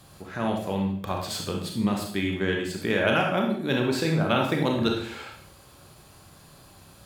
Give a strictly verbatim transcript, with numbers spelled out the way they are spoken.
health on participants must be really severe. And I, I'm, you know, we're seeing that. And I think one of the